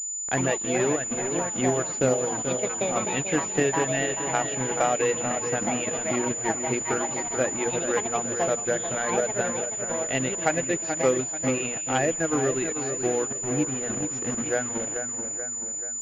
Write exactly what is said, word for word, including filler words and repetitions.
I met you, and you were so um, interested in it, passionate about it, and you sent me a few of your papers that you had written on the subject, and I read them, and it kind of exposed me. I had never really explored mediums in general.